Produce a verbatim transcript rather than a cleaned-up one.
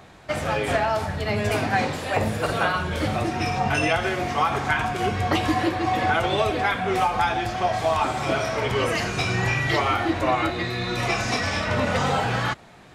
This one, so I'll, you know, take it home when it's come around. And you haven't even tried the cat food? Out of all the cat food I've had, this top five, so that's pretty good. Right, right.